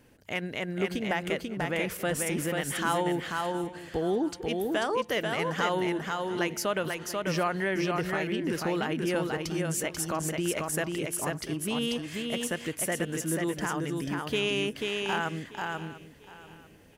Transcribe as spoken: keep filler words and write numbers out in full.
And, and looking and, and back looking at back the very at first the very season, first and, how, and how bold, bold it felt, it and, felt and, how, and, and how like sort of like sort of genre redefining this whole idea of the teen sex comedy, except it's on T V, except it's set in this little town in the U K. Um, um,